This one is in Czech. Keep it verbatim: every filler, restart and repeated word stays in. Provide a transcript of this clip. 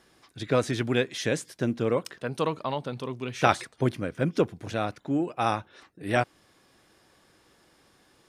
Říkal jsi, že bude šest tento rok? Tento rok, ano, tento rok bude šest. Tak, pojďme, vem to po pořádku a já